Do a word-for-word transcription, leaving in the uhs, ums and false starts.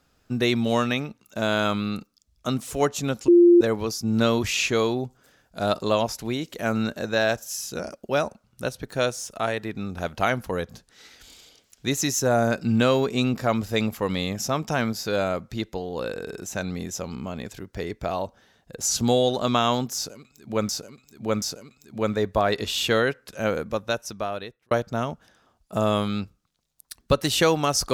Monday morning. Um, unfortunately, there was no show uh, last week, and that's, uh, well, that's because I didn't have time for it. This is a no-income thing for me. Sometimes uh, people uh, send me some money through PayPal, small amounts when when when they buy a shirt, uh, but that's about it right now. Um, but the show must go